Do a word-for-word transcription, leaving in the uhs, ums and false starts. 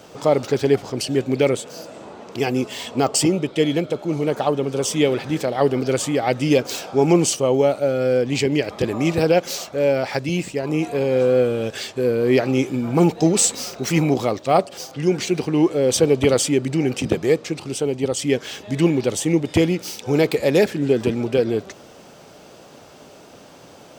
قارب ثلاثة آلاف وخمسمائة مدرس يعني ناقصين، بالتالي لن تكون هناك عودة مدرسية، والحديث عن عودة مدرسية عادية ومنصفة لجميع التلاميذ هذا حديث يعني يعني منقوص وفيه مغالطات. اليوم باش ندخلوا سنة دراسية بدون انتدابات، باش ندخلوا سنة دراسية بدون مدرسين، وبالتالي هناك آلاف